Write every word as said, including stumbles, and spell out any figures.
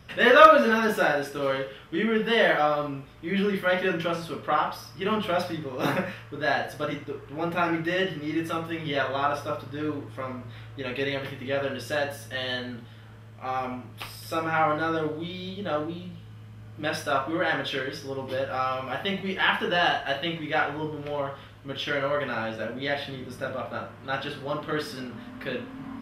There's always another side of the story. We were there. Um, usually Frankie doesn't trust us with props. He don't trust people with that. But he, the one time he did. He needed something. He had a lot of stuff to do from you know getting everything together in the sets, and um, somehow or another we you know we messed up. We were amateurs a little bit. Um, I think we after that I think we got a little bit more mature and organized. That we actually need to step up. Not not just one person could